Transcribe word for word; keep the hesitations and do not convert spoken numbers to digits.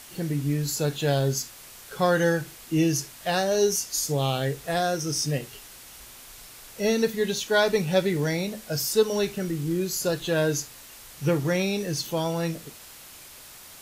can be used, such as Carter is as sly as a snake. And if you're describing heavy rain, a simile can be used, such as the rain is falling